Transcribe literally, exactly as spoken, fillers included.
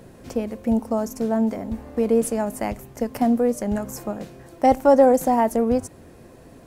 It has been close to London, with easy access to Cambridge and Oxford. Bedford also has a rich